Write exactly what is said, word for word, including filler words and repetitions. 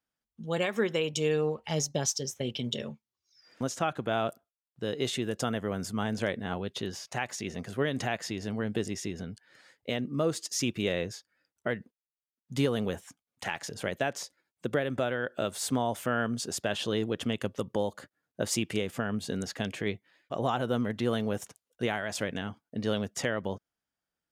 whatever they do as best as they can do. Let's talk about the issue that's on everyone's minds right now, which is tax season, because we're in tax season, we're in busy season, and most C P As are dealing with taxes, right? That's the bread and butter of small firms, especially, which make up the bulk of C P A firms in this country. A lot of them are dealing with the I R S right now and dealing with terrible